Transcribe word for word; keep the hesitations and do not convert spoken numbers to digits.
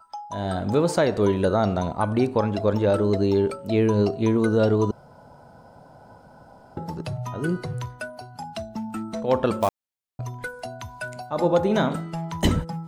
விவசாய தொழிலில் தான் இருந்தாங்க. அப்படியே குறைஞ்சி குறைஞ்சி அறுபது எழு எழுபது அறுபது இருக்குது. அது டோட்டல் பா அப்போ பார்த்திங்கன்னா